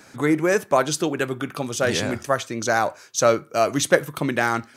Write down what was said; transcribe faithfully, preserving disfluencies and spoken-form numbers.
agreed with, but I just thought we'd have a good conversation. Yeah. We'd thrash things out. So uh, respect for coming down.